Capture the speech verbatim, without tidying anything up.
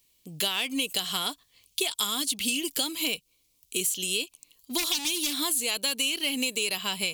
Guard نے کہا کہ آج بھیڑ کم ہے، اس لیے وہ ہمیں یہاں زیادہ دیر رہنے دے رہا ہے۔